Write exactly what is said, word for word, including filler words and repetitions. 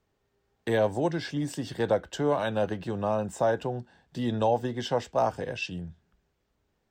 Er wurde schließlich Redakteur einer regionalen Zeitung, die in norwegischer Sprache erschien.